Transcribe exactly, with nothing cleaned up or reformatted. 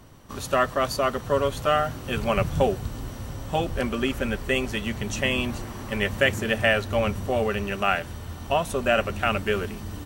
The Starcross Saga Protostar is one of hope. Hope and belief in the things that you can change and the effects that it has going forward in your life. Also that of accountability.